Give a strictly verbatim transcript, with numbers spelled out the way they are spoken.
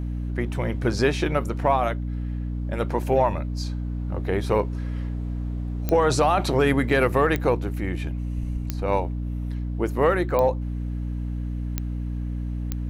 between position of the product and the performance. Okay, so horizontally we get a vertical diffusion. So with vertical,